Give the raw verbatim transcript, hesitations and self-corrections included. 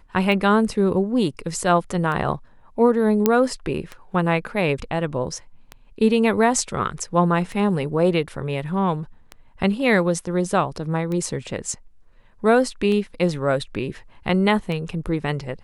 I had gone through a week of self-denial, ordering roast beef when I craved edibles, eating at restaurants while my family waited for me at home, and here was the result of my researches. Roast beef is roast beef, and nothing can prevent it.